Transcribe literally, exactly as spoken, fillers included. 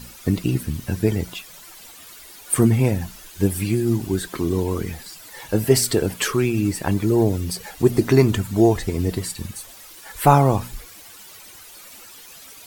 and even a village. From here, the view was glorious, a vista of trees and lawns with the glint of water in the distance. Far off,